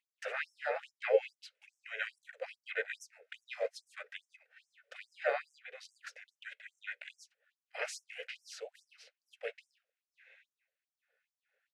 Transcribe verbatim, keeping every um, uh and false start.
Drei Jahre dauert und New York überhaupt mal den letzten Bier zu verdienen. Drei Jahre, wie das nächste durch die Uhr geht. Was wirklich so ist bei dir?